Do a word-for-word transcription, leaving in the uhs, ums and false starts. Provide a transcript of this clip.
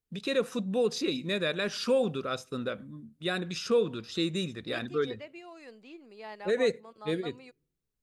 Bir kere futbol şey ne derler? Şovdur aslında. Yani bir şovdur, şey değildir. Yani böyle. Neticede bir oyun değil mi? Yani Evet, abartmanın evet. anlamı yok.